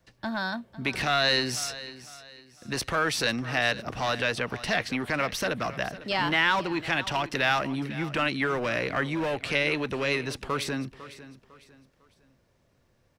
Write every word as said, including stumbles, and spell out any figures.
Uh-huh. uh-huh. Because this person had apologized over text, and you were kind of upset about that. Yeah. Now that we've kind of talked it out and you've, you've done it your way, are you okay with the way that this person